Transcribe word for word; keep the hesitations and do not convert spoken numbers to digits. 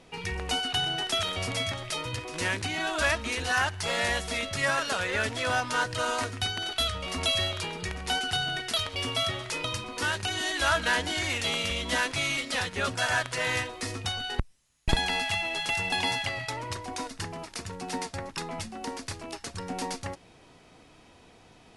Nyangiwe gilake sitio loyo nyiwa matot Makilo na nyiri nyangi nyajo karate